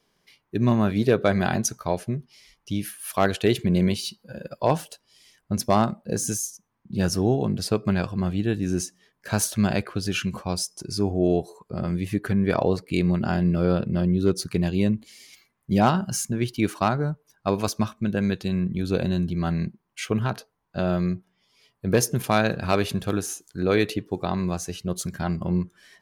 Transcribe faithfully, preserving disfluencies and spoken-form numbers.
immer mal wieder bei mir einzukaufen? Die Frage stelle ich mir nämlich äh, oft. Und zwar ist es ja so, und das hört man ja auch immer wieder, dieses Customer Acquisition Cost so hoch. Äh, wie viel können wir ausgeben, um einen neue, neuen User zu generieren? Ja, ist eine wichtige Frage. Aber was macht man denn mit den UserInnen, die man schon hat? Ähm, Im besten Fall habe ich ein tolles Loyalty-Programm, was ich nutzen kann, um